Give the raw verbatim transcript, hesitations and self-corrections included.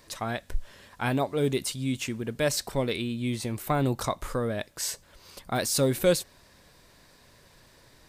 type and upload it to YouTube with the best quality using Final Cut Pro X. Alright, so first